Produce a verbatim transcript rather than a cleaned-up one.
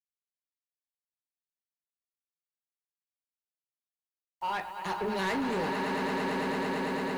A, a un año.